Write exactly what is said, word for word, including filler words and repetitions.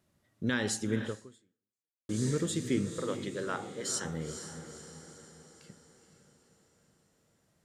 Niles diventò così di numerosi film prodotti dalla S and A.